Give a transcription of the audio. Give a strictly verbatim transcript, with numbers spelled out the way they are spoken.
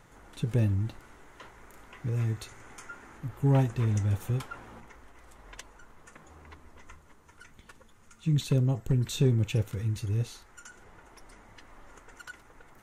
to bend without a great deal of effort. As you can see, I'm not putting too much effort into this.